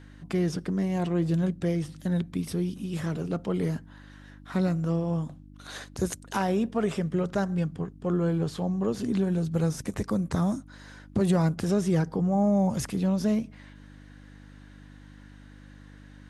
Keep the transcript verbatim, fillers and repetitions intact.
que eso que me arrodille en el, pez- en el piso y, y jalas la polea, jalando. Entonces, ahí, por ejemplo, también por, por lo de los hombros y lo de los brazos que te contaba, pues yo antes hacía como, es que yo no sé,